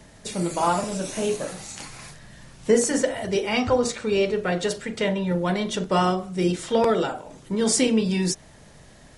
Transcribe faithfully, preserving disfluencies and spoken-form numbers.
From the bottom of the paper. This is, the ankle is created by just pretending you're one inch above the floor level. And you'll see me use